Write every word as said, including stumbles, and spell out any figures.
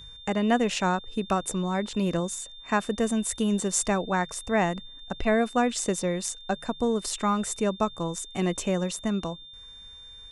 At another shop, he bought some large needles, half a dozen skeins of stout waxed thread, a pair of large scissors, a couple of strong steel buckles, and a tailor's thimble.